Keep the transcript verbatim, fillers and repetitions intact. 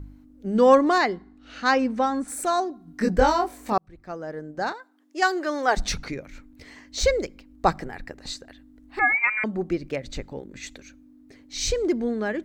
normal hayvansal gıda fabrikalarında yangınlar çıkıyor. Şimdi bakın arkadaşlar, bu bir gerçek olmuştur. Şimdi bunları